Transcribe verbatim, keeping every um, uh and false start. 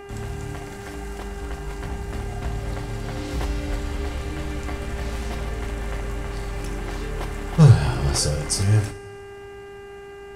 Was soll's, ne?